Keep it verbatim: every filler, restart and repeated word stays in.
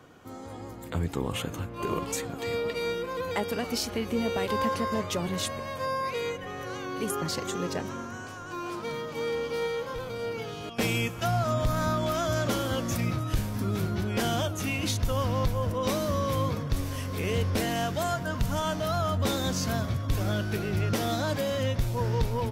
আমি তোমার সাথে থাকতে পারছি না। এত রাতে শীতের দিনে বাইরে থাকলে আপনার জ্বর আসবে। প্লিজ বাসায় চলে যান। তুই আছিস তো এ কেমন ভালোবাসা কাটে না রে।